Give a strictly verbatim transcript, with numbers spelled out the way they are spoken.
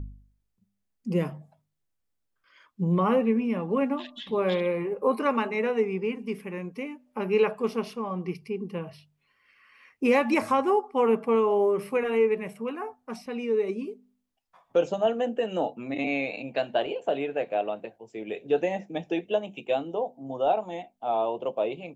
Ya. Madre mía, bueno, pues otra manera de vivir diferente. Aquí las cosas son distintas. ¿Y has viajado por, por fuera de Venezuela? ¿Has salido de allí? Personalmente no, me encantaría salir de acá lo antes posible. Yo te- me estoy planificando mudarme a otro país,